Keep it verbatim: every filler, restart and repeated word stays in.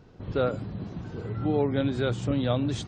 Da bu organizasyon yanlış.